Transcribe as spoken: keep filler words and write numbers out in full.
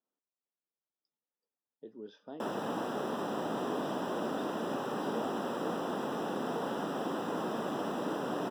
It was faint.